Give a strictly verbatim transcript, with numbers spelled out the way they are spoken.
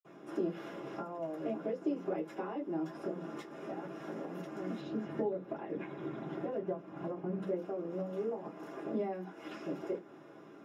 Steve. Oh. And yeah. Christy's like five now, so. Yeah. She's four or five. Rất là giỏi, là con dây to là nó lọt. Yeah.